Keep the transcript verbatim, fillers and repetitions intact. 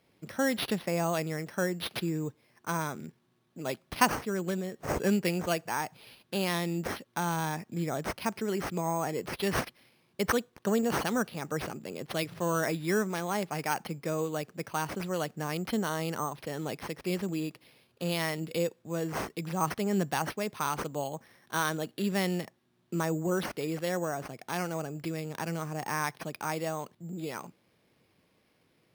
encouraged to fail and you're encouraged to um, like test your limits and things like that. And, uh, you know, it's kept really small, and it's just, it's like going to summer camp or something. It's like for a year of my life, I got to go, like, the classes were like nine to nine often, like six days a week, and it was exhausting in the best way possible. Um, like, even my worst days there where I was like, I don't know what I'm doing, I don't know how to act, like, I don't, you know,